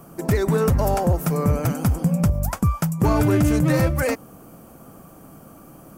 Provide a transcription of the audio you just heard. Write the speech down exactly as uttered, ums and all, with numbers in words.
they will offer. What will today bring?